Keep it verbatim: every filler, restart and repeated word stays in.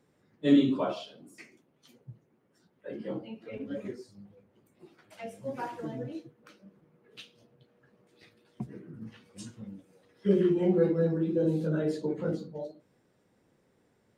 Any questions? Thank you. Thank you. Thank you. High school, Doctor Lamberty. Good evening, Greg Lamberty, Bennington High School principal.